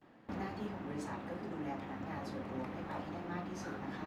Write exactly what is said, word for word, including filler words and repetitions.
หน้าที่ของบริษัทก็คือดูแลพนักงานส่วนรวมให้ไปให้ได้มากที่สุดนะคะ